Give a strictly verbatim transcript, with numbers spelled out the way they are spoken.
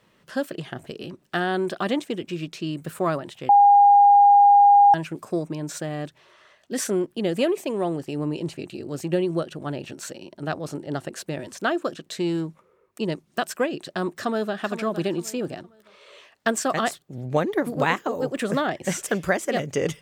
perfectly happy. And I'd interviewed at G G T before I went to J D. Management called me and said, listen, you know, the only thing wrong with you when we interviewed you was you'd only worked at one agency and that wasn't enough experience. Now you've worked at two, you know, that's great. Um, come over, have come a job. Over, we don't need to see you again. And so that's I... wonderful. Wow. Which was nice. That's unprecedented.